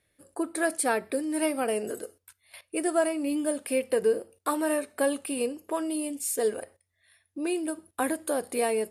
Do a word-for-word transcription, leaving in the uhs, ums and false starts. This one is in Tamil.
குற்றச்சாட்டு நிறைவடைந்தது. இதுவரை நீங்கள் கேட்டது அமரர் கல்கியின் பொன்னியின் செல்வன். மீண்டும் அடுத்த அத்தியாயத்தில்